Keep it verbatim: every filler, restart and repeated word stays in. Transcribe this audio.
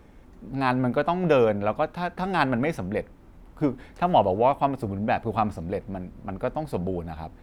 งานมันก็ต้องเดินแล้วก็ถ้าถ้างานมันไม่สำเร็จคือถ้าหมอบอกว่าความสมบูรณ์แบบคือความสำเร็จมันมันก็ต้องสมบูรณ์นะครับ